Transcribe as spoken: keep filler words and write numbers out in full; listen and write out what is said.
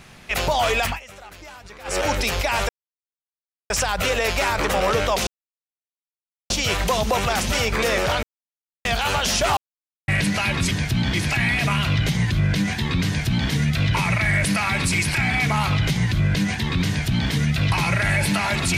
E poi la maestra piange che sputicante sa di elegante molotov chic bombo plastic le era la show arresta il sistema arresta il sistema arresta il sistema